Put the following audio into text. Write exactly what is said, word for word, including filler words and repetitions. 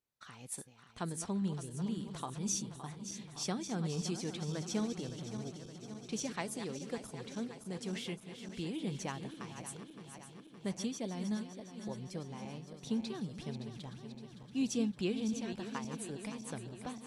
孩子，他们聪明伶俐，讨人喜欢，小小年纪就成了焦点人物。这些孩子有一个统称，那就是别人家的孩子。那接下来呢，我们就来听这样一篇文章：遇见别人家的孩子该怎么办？